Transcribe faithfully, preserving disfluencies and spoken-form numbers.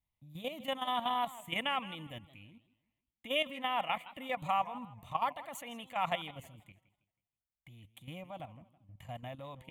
ये जनाः सेनां निन्दन्ति ते विना राष्ट्रियभावं भाटकसैनिकाः एव सन्ति। ते केवलं धनलोभिनः।